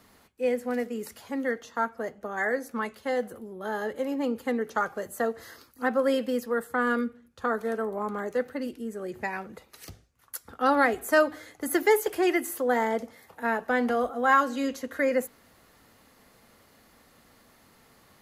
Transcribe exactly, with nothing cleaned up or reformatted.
is one of these Kinder chocolate bars. My kids love anything Kinder chocolate. So I believe these were from Target or Walmart. They're pretty easily found. All right, so the Sophisticated Sled uh, bundle allows you to create a